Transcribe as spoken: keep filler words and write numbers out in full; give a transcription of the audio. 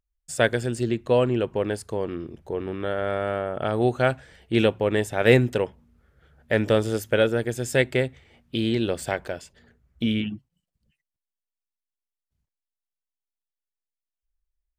sacas el silicón y lo pones con, con una aguja y lo pones adentro. Entonces esperas a que se seque y lo sacas. Y